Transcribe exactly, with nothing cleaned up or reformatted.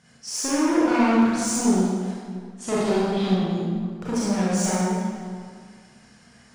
So I perceive, said Lady Henry, putting her aside.